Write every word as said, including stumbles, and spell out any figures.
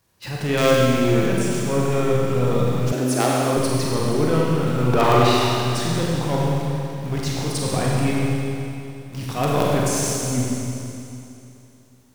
Ich hatte ja die letzte Folge äh, Spezialfolge zum Thema Bouldern. Äh, da habe ich ein Feedback bekommen. Da möchte ich kurz darauf eingehen. Die Frage, ob jetzt